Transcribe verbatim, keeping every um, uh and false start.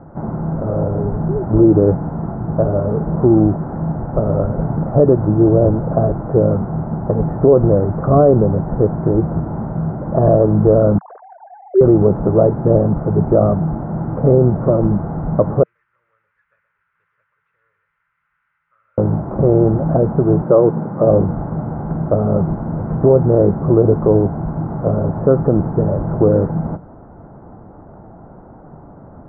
uh, leader uh, who uh, headed the U N at uh, an extraordinary time in its history, and uh, really was the right man for the job, came from a place and came as a result of uh, extraordinary political uh, circumstance where